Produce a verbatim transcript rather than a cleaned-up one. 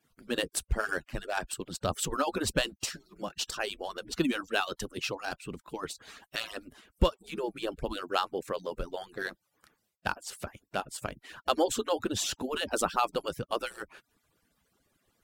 minutes per kind of episode and stuff, so we're not going to spend too much time on them. It's going to be a relatively short episode, of course, um, but you know me, I'm probably going to ramble for a little bit longer. That's fine, that's fine. I'm also not going to score it as I have done with the other